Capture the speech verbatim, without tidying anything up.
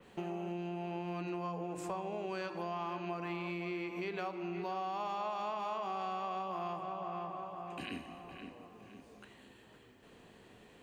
وأفوض أمري إلى الله